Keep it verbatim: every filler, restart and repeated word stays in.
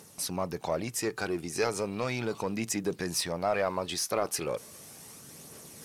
asumat de coaliție care vizează noile condiții de pensionare a magistraților.